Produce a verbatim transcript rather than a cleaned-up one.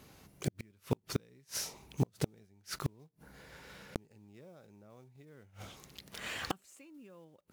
a beautiful place, most amazing school. And yeah, and now I'm here. I've seen your